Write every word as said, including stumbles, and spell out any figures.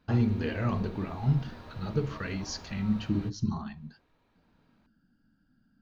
Lying there on the ground, another phrase came to his mind.